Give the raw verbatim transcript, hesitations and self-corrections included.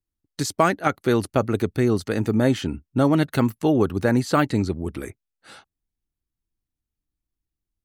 Despite Uckfield's public appeals for information, no one had come forward with any sightings of Woodley.